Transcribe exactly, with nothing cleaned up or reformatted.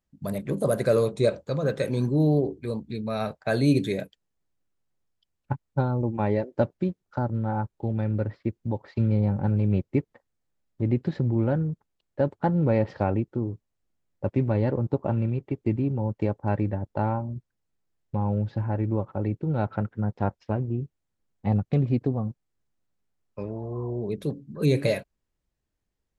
Banyak juga berarti kalau tiap apa tiap minggu lima, lima kali gitu ya. Nah, lumayan, tapi karena aku membership boxingnya yang unlimited, jadi tuh sebulan kita kan bayar sekali tuh, tapi bayar untuk unlimited. Jadi mau tiap hari datang, mau sehari dua kali itu nggak akan kena charge lagi. Enaknya di situ, Bang. Oh, itu oh iya kayak